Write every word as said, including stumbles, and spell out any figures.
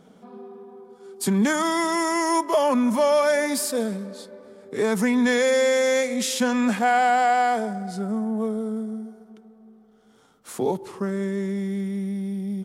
to newborn voices. Every nation has a word for praise.